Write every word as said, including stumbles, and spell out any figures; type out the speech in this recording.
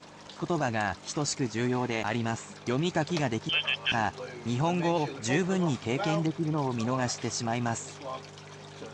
言葉が等しく重要であります。読み書きができた日本語を十分に経験できるのを見逃してしまいます。